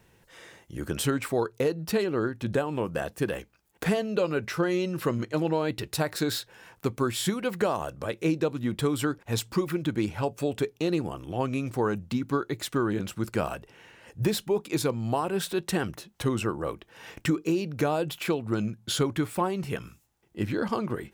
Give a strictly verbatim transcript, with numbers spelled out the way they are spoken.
You can search for Ed Taylor to download that today. Penned on a train from Illinois to Texas, The Pursuit of God by A W Tozer has proven to be helpful to anyone longing for a deeper experience with God. This book is a modest attempt, Tozer wrote, to aid God's children so to find Him. If you're hungry,